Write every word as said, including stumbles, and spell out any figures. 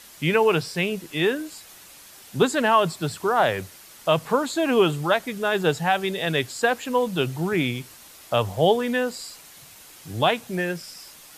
Do you know what a saint is? Listen how it's described. A person who is recognized as having an exceptional degree of holiness, likeness,